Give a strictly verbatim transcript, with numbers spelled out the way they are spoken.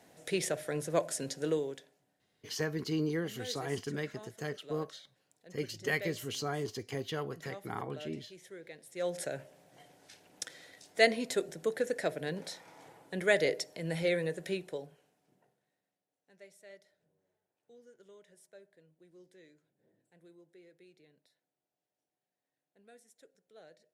peace offerings of oxen to the Lord. seventeen years for science to make it to textbooks. It takes decades for science to catch up with technologies. He threw against the altar. Then he took the book of the covenant and read it in the hearing of the people. And they said, "All that the Lord has spoken we will do, and we will be obedient." And Moses took the blood